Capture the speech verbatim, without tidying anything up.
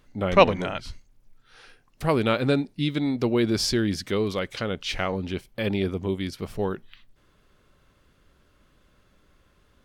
nine Probably not. Movies. Probably not. And then even the way this series goes, I kind of challenge if any of the movies before it